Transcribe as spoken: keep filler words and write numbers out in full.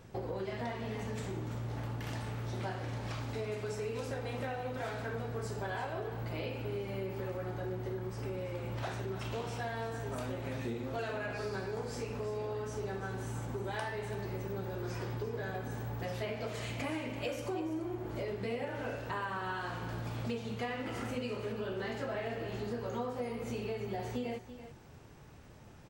¿O ya cada quien hace su, su parte? Eh, pues seguimos también cada uno trabajando por separado, okay. eh, pero bueno, también tenemos que hacer más cosas, este, sí. colaborar con más músicos, ir a más lugares, enriquecernos de más culturas. Perfecto. Karen, es común eh, ver a mexicanos, sí digo, por ejemplo, el maestro Barrera y tú se conocen, siguen las giras.